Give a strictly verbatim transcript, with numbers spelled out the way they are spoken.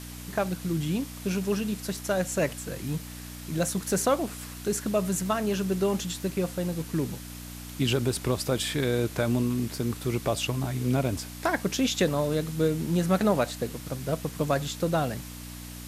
ciekawych ludzi, którzy włożyli w coś całe serce i, i dla sukcesorów to jest chyba wyzwanie, żeby dołączyć do takiego fajnego klubu. I żeby sprostać temu, tym, którzy patrzą na im na ręce. Tak, oczywiście, no jakby nie zmarnować tego, prawda, poprowadzić to dalej.